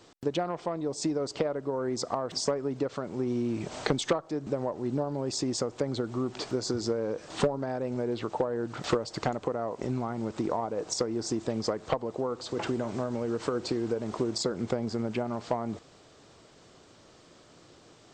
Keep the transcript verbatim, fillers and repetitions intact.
The general fund, you'll see those categories are slightly differently constructed than what we normally see, so things are grouped. This is a formatting that is required for us to kind of put out in line with the audit. So you'll see things like public works, which we don't normally refer to, that includes certain things in the general fund.